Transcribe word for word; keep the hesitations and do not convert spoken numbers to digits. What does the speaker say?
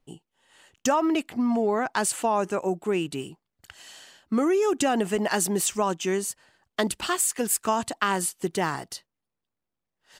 Dominic Moore as Father O'Grady, Marie O'Donovan as Miss Rogers, and Pascal Scott as the dad.